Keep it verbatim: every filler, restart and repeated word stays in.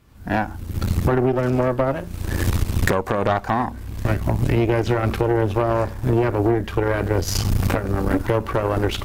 Yeah. Where do we learn more about it? GoPro dot com. Right. Well, you guys are on Twitter as well. You have a weird Twitter address. I can't remember. GoPro underscore.